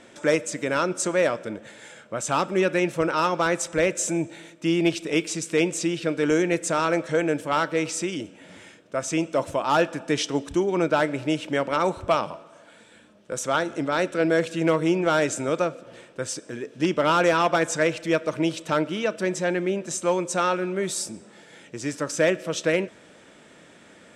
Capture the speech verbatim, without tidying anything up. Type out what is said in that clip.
Plätze genannt zu werden. Was haben wir denn von Arbeitsplätzen, die nicht existenzsichernde Löhne zahlen können, frage ich Sie. Das sind doch veraltete Strukturen und eigentlich nicht mehr brauchbar. Das, im Weiteren möchte ich noch hinweisen, oder? Das liberale Arbeitsrecht wird doch nicht tangiert, wenn Sie einen Mindestlohn zahlen müssen. Es ist doch selbstverständlich,